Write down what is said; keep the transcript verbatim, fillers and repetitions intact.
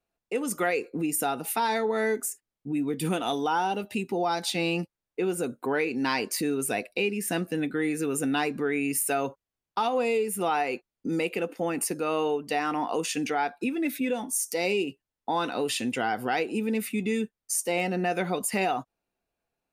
it was great. We saw the fireworks. We were doing a lot of people watching. It was a great night too. It was like eighty something degrees. It was a night breeze. So always like make it a point to go down on Ocean Drive, even if you don't stay on Ocean Drive, right? Even if you do stay in another hotel,